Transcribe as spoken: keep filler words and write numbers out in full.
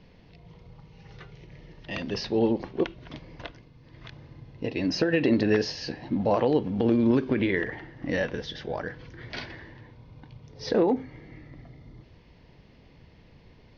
And this will whoop, get inserted into this bottle of blue liquid here. Yeah, that's just water. So